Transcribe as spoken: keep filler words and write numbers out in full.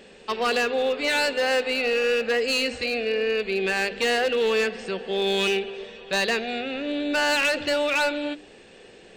ظلموا بعذاب بئيس بما كانوا يفسقون فلما عتوا عما